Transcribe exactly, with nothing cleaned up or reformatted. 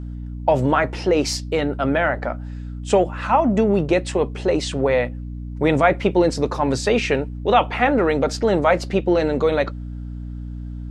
of my place in America. So how do we get to a place where we invite people into the conversation without pandering, but still invites people in and going like,